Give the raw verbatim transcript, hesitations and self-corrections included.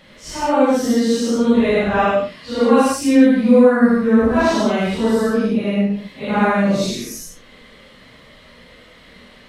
tell our listeners just a little bit about sort of what steered your, your professional life towards working in environmental issues.